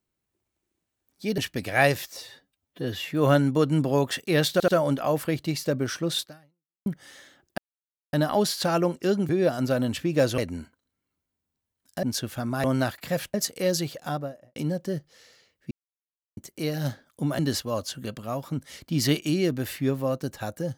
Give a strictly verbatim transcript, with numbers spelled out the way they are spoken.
Jeder begreift, dass Johann Buddenbrooks erster und aufrichtigster Beschluss dahin ging, eine Auszahlung irgendeiner Höhe an seinen Schwiegersohn zu vermeiden und nach Kräften, als er sich aber erinnerte, wie er, um ein Wort zu gebrauchen, diese Ehe befürwortet hatte,